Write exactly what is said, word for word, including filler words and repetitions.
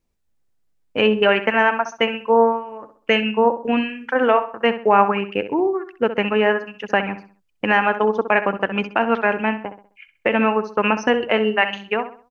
Eh, y ahorita nada más tengo, tengo un reloj de Huawei que uh, lo tengo ya desde muchos años y nada más lo uso para contar mis pasos realmente. Pero me gustó más el, el anillo